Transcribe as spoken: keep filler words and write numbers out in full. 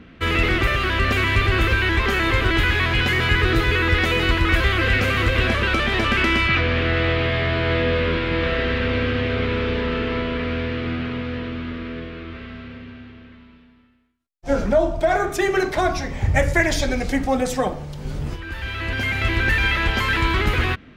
There's no better team in the country at finishing than the people in this room.